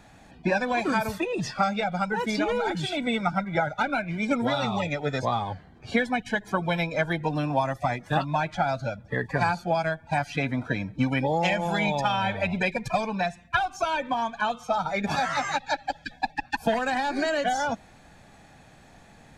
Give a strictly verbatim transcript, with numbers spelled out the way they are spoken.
The other way, how to feet? Uh, yeah, one hundred That's feet. Huge. Actually, maybe even one hundred yards. I'm not. You can really wow. wing it with this. Wow. Here's my trick for winning every balloon water fight from yep. my childhood. Here it comes. Half water, half shaving cream. You win oh. every time, and you make a total mess. Outside, Mom, outside. Four and a half minutes.